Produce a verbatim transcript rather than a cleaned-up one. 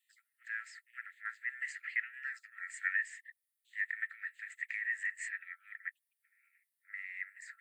Bueno, más bien me surgieron unas dudas, ¿sabes? Ya que me comentaste que eres de El Salvador, me, me, me surgió